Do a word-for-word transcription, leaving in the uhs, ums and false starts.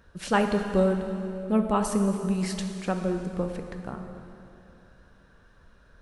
Flight of bird, nor passing of beast troubled the perfect calm.